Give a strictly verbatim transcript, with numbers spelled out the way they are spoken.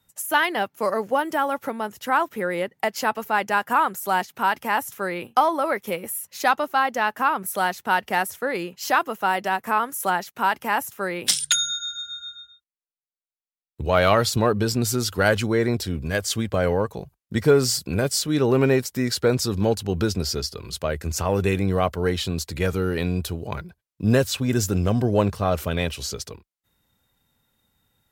Sign up for a one dollar per month trial period at shopify.com slash podcast free. All lowercase. Shopify.com slash podcast free. Shopify.com slash podcast free. Why are smart businesses graduating to NetSuite by Oracle? Because NetSuite eliminates the expense of multiple business systems by consolidating your operations together into one. NetSuite is the number one cloud financial system.